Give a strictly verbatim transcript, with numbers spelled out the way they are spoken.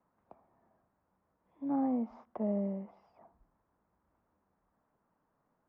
на стс.